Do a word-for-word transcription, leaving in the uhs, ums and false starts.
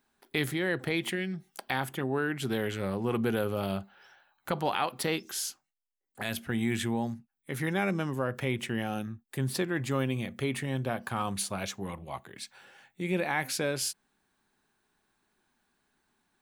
If you're a patron, afterwards, there's a little bit of a couple outtakes, as per usual. If you're not a member of our Patreon, consider joining at patreon.com slash worldwalkers. You get access